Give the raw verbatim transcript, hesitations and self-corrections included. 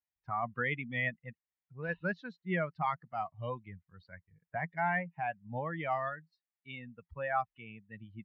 Tom Brady, man. And let, let's just, you know, talk about Hogan for a second. That guy had more yards in the playoff game than he